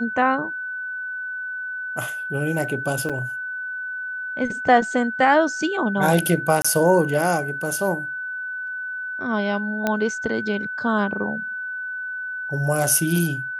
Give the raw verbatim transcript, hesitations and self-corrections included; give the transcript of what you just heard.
Sentado. Lorena, ¿qué pasó? ¿Estás sentado, sí o Ay, no? ¿qué pasó? Ya, ¿qué pasó? Ay, amor, estrellé el carro. ¿Cómo así?